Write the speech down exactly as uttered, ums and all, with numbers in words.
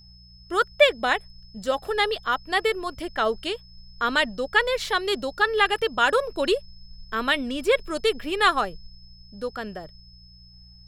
প্রত্যেকবার যখন আমি আপনাদের মধ্যে কাউকে আমার দোকানের সামনে দোকান লাগাতে বারণ করি, আমার নিজের প্রতি ঘৃণা হয়। দোকানদার